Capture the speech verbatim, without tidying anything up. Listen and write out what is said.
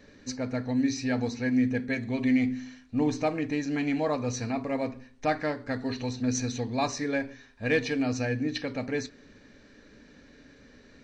комисија во следните пет години, но уставните измени мора да се направат така како што сме се согласиле, рече на заедничката прес